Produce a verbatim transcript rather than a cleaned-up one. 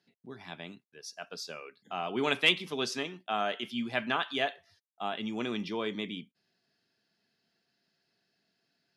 we're having this episode. Uh, we want to thank you for listening. Uh, if you have not yet, uh, and you want to enjoy maybe